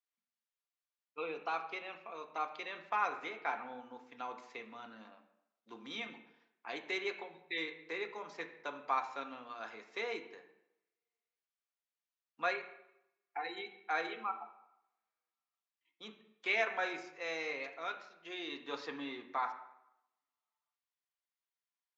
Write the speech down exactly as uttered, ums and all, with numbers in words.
Eu, eu tava querendo, fa- eu tava querendo fazer, cara, no, no final de semana, domingo. Aí teria como você, teria como você tá me passando a receita? Mas aí, aí, ma- en- quero, mas é, antes de, de você me passar,